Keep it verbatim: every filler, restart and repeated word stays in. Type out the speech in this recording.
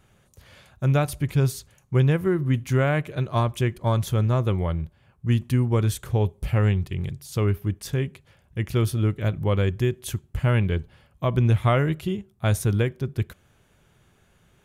And that's because whenever we drag an object onto another one, we do what is called parenting it. So if we take a closer look at what I did to parent it, up in the hierarchy, I selected the